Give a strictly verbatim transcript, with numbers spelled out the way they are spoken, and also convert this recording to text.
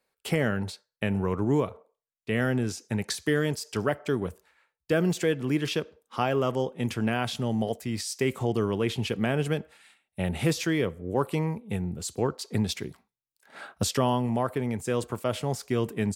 Cairns, and Rotorua. Darren is an experienced director with demonstrated leadership, high-level international multi-stakeholder relationship management, and history of working in the sports industry. A strong marketing and sales professional skilled in